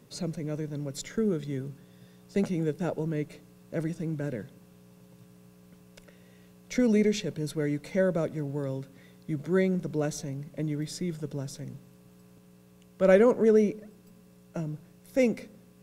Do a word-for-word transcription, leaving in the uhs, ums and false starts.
something other than what's true of you, thinking that that will make everything better. True leadership is where you care about your world, you bring the blessing, and you receive the blessing. But I don't really um, think